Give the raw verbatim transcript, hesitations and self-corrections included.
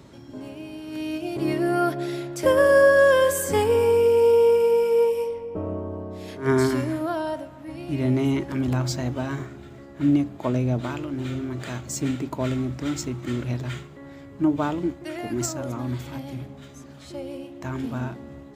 Need you to see that you are the reason. Irene amilaw saiba amne kolega balo ni maka sinti calling itu si pure hela no balong ko misalaw na fati tamba